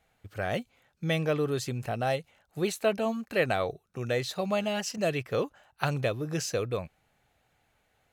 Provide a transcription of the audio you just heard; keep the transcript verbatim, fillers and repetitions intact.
निफ्राय मेंगालुरुसिम थानाय विस्टाड'म ट्रेनआव नुनाय समायना सिनारिखौ आं दाबो गोसोआव दं।